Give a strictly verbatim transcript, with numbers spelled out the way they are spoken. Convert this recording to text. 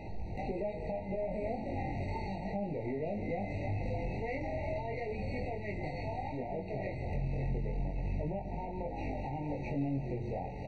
You don't come there here? Hunger, you rent, yeah? Rent? Oh yeah, we keep on renting. Yeah, okay. And what, how much, how much a month is that?